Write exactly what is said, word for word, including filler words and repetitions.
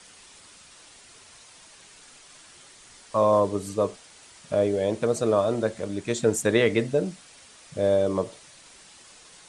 اه بالظبط. ايوه، يعني انت مثلا لو عندك ابلكيشن سريع جدا، آه، ما